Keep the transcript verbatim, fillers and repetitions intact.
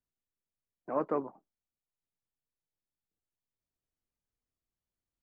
اه طبعا.